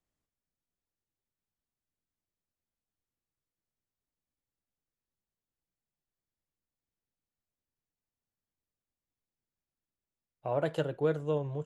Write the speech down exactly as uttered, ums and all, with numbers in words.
Ahora que recuerdo,